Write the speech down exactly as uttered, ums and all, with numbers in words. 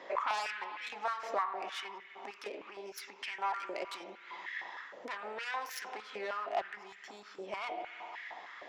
crime and evil flourishing wicked ways we cannot imagine. The male superhero ability he had